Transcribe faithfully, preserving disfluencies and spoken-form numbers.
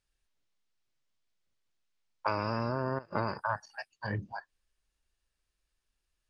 อ่าอ่าอ่าใช่ใช่ใช่